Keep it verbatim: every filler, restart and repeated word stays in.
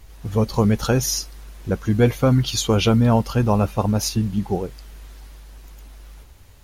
Votre maîtresse, la plus belle femme qui soit jamais entrée dans la pharmacie Bigouret.